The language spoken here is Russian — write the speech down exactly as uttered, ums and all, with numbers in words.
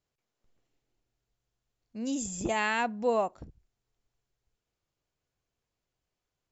низя бог